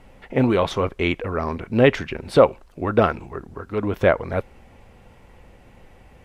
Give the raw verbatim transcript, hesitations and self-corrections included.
And we also have eight around nitrogen. So we're done. We're, we're good with that one. That